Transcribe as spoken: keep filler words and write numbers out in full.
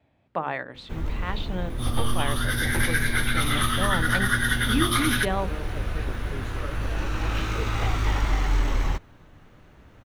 buyers, you know, passionate book buyers of this film, and you do delve